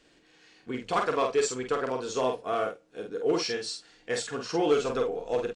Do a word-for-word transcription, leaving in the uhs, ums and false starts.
We talked about this when we talk about dissolve uh, the oceans as controllers of the of the